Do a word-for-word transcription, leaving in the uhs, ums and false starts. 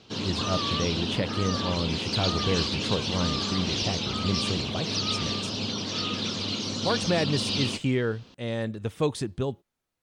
is up today. We'll check in on the Chicago Bears, Detroit Lions, Green Bay Packers, Minnesota Vikings next. March Madness is here, and the folks at Built